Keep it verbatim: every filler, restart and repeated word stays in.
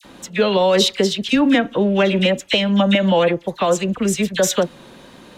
biológicas de que o, o alimento tem uma memória por causa, inclusive, da sua